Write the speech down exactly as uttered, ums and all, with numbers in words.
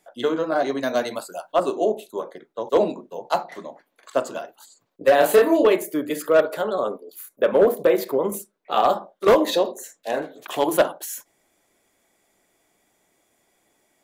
いろいろな呼び名がありますが、まず大きく分けると、ロングとアップのふたつがあります。There are several ways to describe camera angles. The most basic ones are long shots and close-ups.